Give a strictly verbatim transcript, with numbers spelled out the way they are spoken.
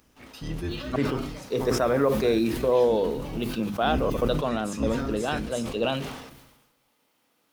Este, ¿sabes lo que hizo Linkin Park? Recuerda con la nueva integrante, la integrante.